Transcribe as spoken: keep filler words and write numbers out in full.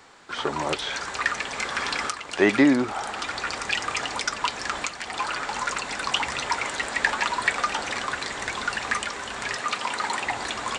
so much. They do.